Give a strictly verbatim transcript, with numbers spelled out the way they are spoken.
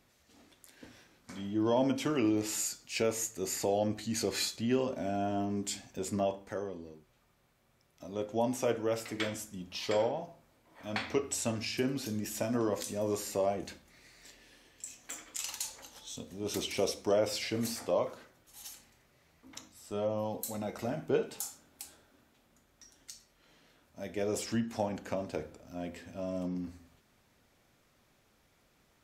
The raw material is just a sawn piece of steel and is not parallel. I let one side rest against the jaw and put some shims in the center of the other side. So this is just brass shim stock. So when I clamp it, I get a three-point contact. Like um,